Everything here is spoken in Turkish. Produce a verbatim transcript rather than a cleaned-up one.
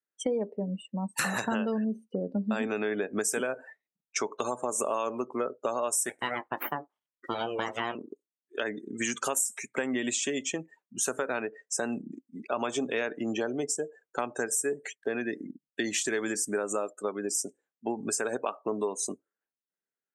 şey yapıyormuşum aslında. Ben de onu istiyordum. Aynen öyle. Mesela çok daha fazla ağırlıkla daha az sekme yaparsan yani vücut kas kütlen gelişeceği için bu sefer hani sen amacın eğer incelmekse tam tersi kütleni de değiştirebilirsin, biraz arttırabilirsin. Bu mesela hep aklında olsun.